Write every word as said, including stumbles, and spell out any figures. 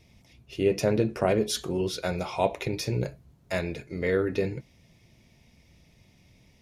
He attended private schools and the Hopkinton and Merredin